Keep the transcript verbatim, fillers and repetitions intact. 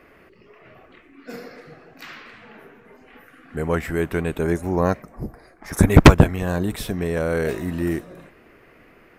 Mais moi je vais être honnête avec vous, hein. Je connais pas Damien Alix, mais euh, il est